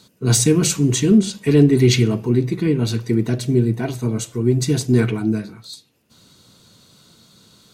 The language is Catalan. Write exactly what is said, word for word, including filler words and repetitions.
Les seves funcions eren dirigir la política i les activitats militars de les províncies neerlandeses.